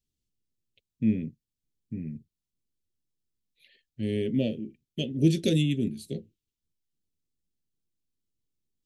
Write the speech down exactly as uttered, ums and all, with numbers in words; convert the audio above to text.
うん。うん。えー、まあ、まあ、ご実家にいるんですか？